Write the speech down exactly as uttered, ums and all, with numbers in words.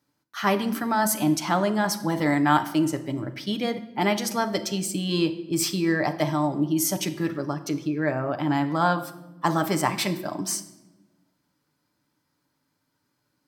hiding from us and telling us whether or not things have been repeated. And I just love that T C is here at the helm. He's such a good reluctant hero, and I love I love his action films.